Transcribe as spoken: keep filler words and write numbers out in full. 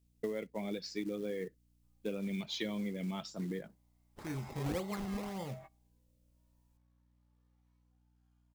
que ver con el estilo de, de la animación y demás también. Sí, sería bueno